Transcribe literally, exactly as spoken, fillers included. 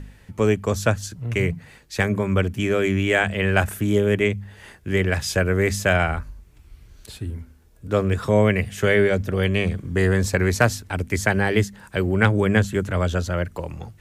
tipo de cosas uh-huh. que se han convertido hoy día en la fiebre de la cerveza. Sí. Donde jóvenes, llueve o truene, beben cervezas artesanales, algunas buenas y otras vaya a saber cómo.